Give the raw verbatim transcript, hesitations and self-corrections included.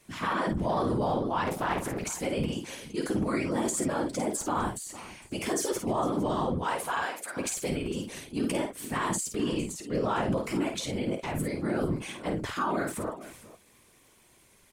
have wall-to-wall Wi-Fi from Xfinity, you can worry less about dead spots. Because with wall-to-wall Wi-Fi from Xfinity, you get fast speeds, reliable connection in every room, and power for